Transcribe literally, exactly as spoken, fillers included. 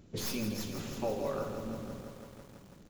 We've seen this before.